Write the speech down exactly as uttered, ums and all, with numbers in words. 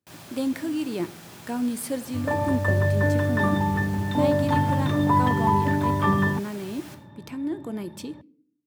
देंखोगिरिया गावनि सोरजिलु गुनखौ दिन्थिफुङो, नायगिरिफोरा गाव गावनि आखाइखौ हमनानै बिथांनो गनायथि